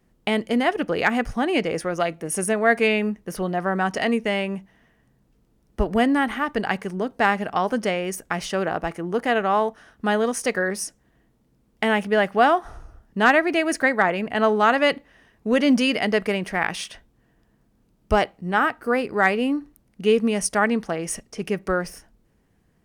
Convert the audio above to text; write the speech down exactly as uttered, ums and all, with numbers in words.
And inevitably, I had plenty of days where I was like, this isn't working. This will never amount to anything. But when that happened, I could look back at all the days I showed up. I could look at it all, my little stickers, and I could be like, well, not every day was great writing, and a lot of it would indeed end up getting trashed. But not great writing gave me a starting place to give birth